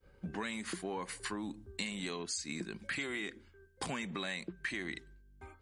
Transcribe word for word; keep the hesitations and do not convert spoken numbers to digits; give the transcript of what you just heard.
bring forth fruit in your season. Period. Point blank. Period.